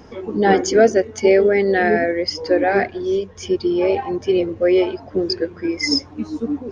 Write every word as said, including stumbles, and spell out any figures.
Nta kibazo atewe na restaurant yiyitiriye indirimbo ye ikunzwe ku isi.